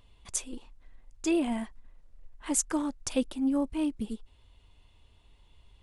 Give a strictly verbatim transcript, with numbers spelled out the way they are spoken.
Betty, dear, has God taken your baby?